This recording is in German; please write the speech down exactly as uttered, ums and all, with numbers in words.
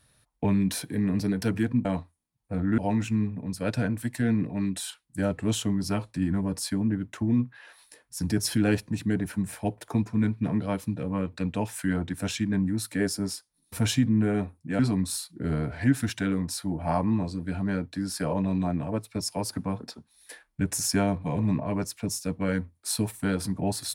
und in unseren etablierten, ja, äh, Branchen uns weiterentwickeln. Und ja, du hast schon gesagt, die Innovationen, die wir tun, sind jetzt vielleicht nicht mehr die fünf Hauptkomponenten angreifend, aber dann doch für die verschiedenen Use Cases verschiedene, ja, Lösungs äh, Hilfestellungen zu haben. Also, wir haben ja dieses Jahr auch noch 'n neuen Arbeitsplatz rausgebracht. Letztes Jahr war auch noch 'n Arbeitsplatz dabei. Software ist ein großes